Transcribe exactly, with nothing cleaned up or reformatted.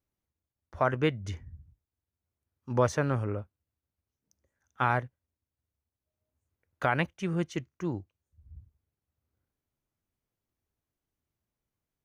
Forbid বসানো হলো, আর connective হচ্ছে টু।